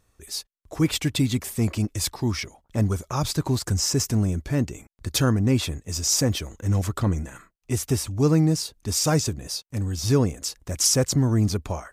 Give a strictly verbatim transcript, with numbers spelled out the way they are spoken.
Quick strategic thinking is crucial, and with obstacles consistently impending, determination is essential in overcoming them. It's this willingness, decisiveness, and resilience that sets Marines apart.